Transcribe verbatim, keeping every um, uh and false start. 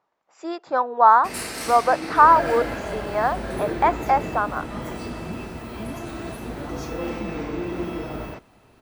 See Tiong Wah, Robert Carr Woods Senior and S S Sarma.